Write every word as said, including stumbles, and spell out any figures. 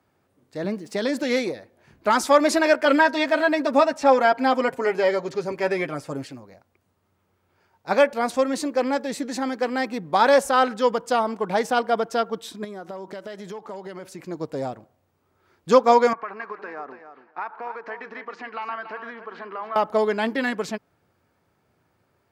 Challenge challenge तो यही है। ट्रांसफॉर्मेशन अगर करना है तो ये करना, नहीं तो बहुत अच्छा हो रहा है, अपने आप उलट पुलट जाएगा कुछ कुछ, हम कह देंगे ट्रांसफॉर्मेशन हो गया। अगर ट्रांसफॉर्मेशन करना है तो इसी दिशा में करना है कि बारह साल जो बच्चा, हमको ढाई साल का बच्चा कुछ नहीं आता, वो कहता है जी जो कहोगे मैं सीखने को तैयार हूँ, जो कहोगे मैं पढ़ने को तैयार हूँ। आप कहोगे तैंतीस परसेंट लाना, मैं तैंतीस परसेंट लाऊंगा, आप कहोगे निन्यानवे परसेंट।